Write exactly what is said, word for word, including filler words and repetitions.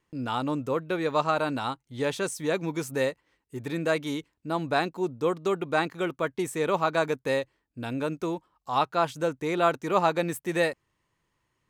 ನಾನೊಂದ್ ದೊಡ್ಡ್ ವ್ಯವಹಾರನ ಯಶಸ್ವಿಯಾಗ್ ಮುಗಿಸ್ದೆ, ಇದ್ರಿಂದಾಗಿ ನಮ್ ಬ್ಯಾಂಕು ದೊಡ್ಡ್ ದೊಡ್ಡ್ ಬ್ಯಾಂಕ್ಗಳ್ ಪಟ್ಟಿ ಸೇರೋ ಹಾಗಾಗತ್ತೆ, ನಂಗಂತೂ ಆಕಾಶ್ದಲ್ ತೇಲಾಡ್ತಿರೋ ಹಾಗನ್ನಿಸ್ತಿದೆ.